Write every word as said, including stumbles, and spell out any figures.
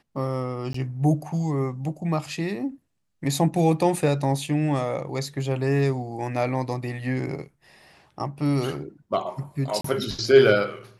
Euh, j'ai beaucoup, euh, beaucoup marché, mais sans pour autant faire attention à où est-ce que j'allais ou en allant dans des lieux euh, un peu, euh, Bah, un peu en fait, tu sais, typés.